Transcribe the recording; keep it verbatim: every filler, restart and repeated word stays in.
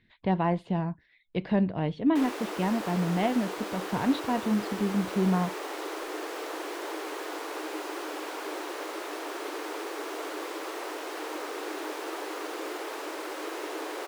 der weiß ja, ihr könnt euch immer herzlich gerne bei mir melden. Es gibt auch Veranstaltungen zu diesem Thema.